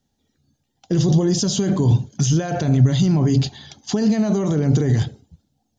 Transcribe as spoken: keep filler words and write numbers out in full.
El futbolista sueco Zlatan Ibrahimović fue el ganador de la entrega.